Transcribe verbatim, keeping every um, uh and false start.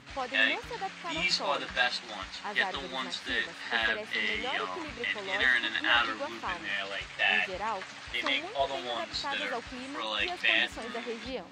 podem não se adaptar ao solo. As árvores nativas oferecem melhor equilíbrio ecológico e abrigo à fauna. Em geral, são muito bem adaptadas ao clima e às condições da região.